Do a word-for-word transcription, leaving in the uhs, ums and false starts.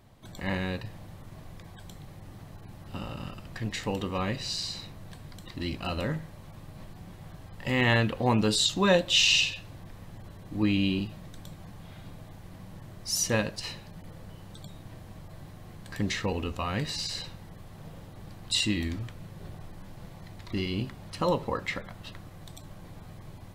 add uh, control device to the other. And on the switch, we set control device to the teleport trap.